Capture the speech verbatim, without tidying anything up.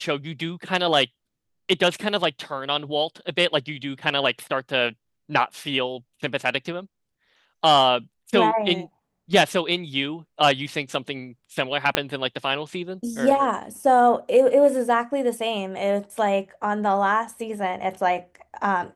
show, you do kind of like, it does kind of like turn on Walt a bit. Like you do kind of like start to not feel sympathetic to him. Uh, so right. in yeah, so in You, uh, you think something similar happens in like the final season? Or... Yeah, so it, it was exactly the same. It's like on the last season, it's like um